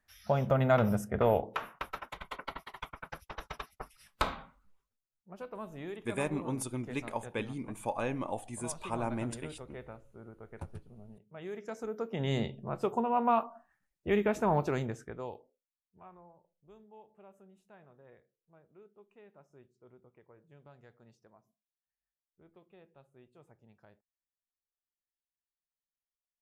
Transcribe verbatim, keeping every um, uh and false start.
ポイントになるんですけど、wir werden unseren Blick auf Berlin und vor allem auf dieses Parlament richten. 有理化するときに、まあ、ちょっとこのまま有理化してももちろんいいんですけど、まあ、あの分母プラスにしたいので、まあ、ルート K 足すいちとルート K、これ順番逆にしてます。ルート K 足すいちを先に書いて。